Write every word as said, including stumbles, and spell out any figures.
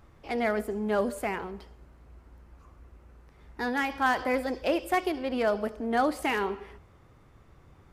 and there was no sound. And I thought, there's an eight second video with no sound.